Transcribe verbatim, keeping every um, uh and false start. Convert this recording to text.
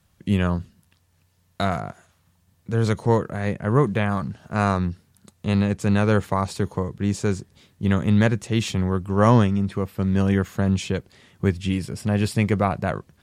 you know, uh, there's a quote I, I wrote down, um, and it's another Foster quote, but he says, you know, in meditation, we're growing into a familiar friendship with Jesus. And I just think about that